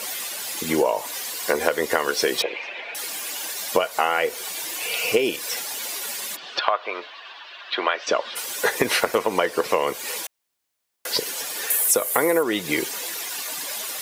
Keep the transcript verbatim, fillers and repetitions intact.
you all and having conversations. But I hate talking to myself in front of a microphone. So I'm going to read you